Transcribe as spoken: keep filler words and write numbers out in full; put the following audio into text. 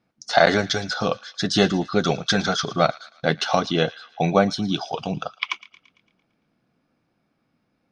财政政策是借助各种政策手段来调节宏观经济活动的。